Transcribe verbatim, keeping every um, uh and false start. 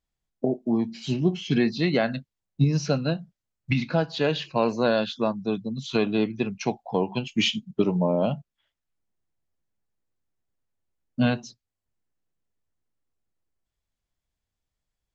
O uykusuzluk süreci yani insanı birkaç yaş fazla yaşlandırdığını söyleyebilirim. Çok korkunç bir şey, durum o ya. Evet.